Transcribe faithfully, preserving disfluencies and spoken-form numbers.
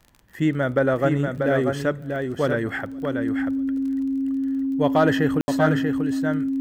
فيما بلغني لا يسب ولا يحب ولا يحب. وقال شيخ الإسلام